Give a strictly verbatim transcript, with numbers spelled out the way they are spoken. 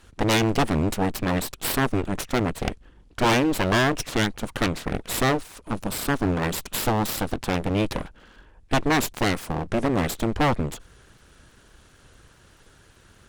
the name given to its most southern extremity, drains a large tract of country south of the southernmost source of the Tanganyika. It must therefore be the most important.